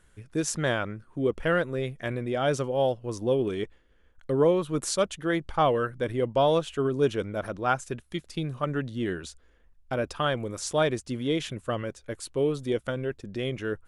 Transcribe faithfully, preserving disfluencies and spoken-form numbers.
This man, who apparently, and in the eyes of all, was lowly, arose with such great power that he abolished a religion that had lasted fifteen hundred years, at a time when the slightest deviation from it exposed the offender to danger